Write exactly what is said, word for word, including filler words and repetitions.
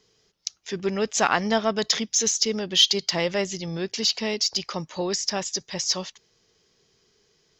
Für Benutzer anderer Betriebssysteme besteht teilweise die Möglichkeit, die Compose-Taste per Software